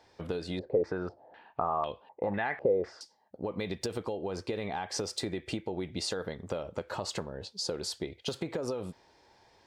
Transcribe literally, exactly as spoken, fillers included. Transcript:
of those use cases. Uh, in that case, what made it difficult was getting access to the people we'd be serving, the the customers, so to speak, just because of